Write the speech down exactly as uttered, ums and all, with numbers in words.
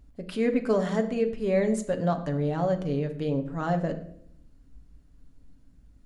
The cubicle had the appearance, but not the reality, of being private.